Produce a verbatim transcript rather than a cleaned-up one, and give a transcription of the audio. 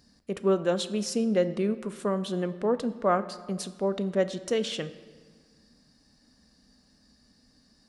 It will thus be seen that dew performs an important part in supporting vegetation.